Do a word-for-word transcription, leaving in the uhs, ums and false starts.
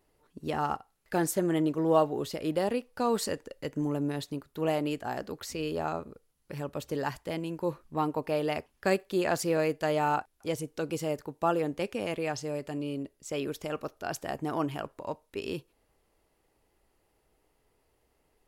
Ja myös semmoinen niin kuin luovuus ja idearikkaus, että, että mulle myös niin kuin tulee niitä ajatuksia ja helposti lähtee niin kuin vaan kokeilemaan kaikkia asioita. Ja, ja sitten toki se, että kun paljon tekee eri asioita, niin se just helpottaa sitä, että ne on helppo oppia.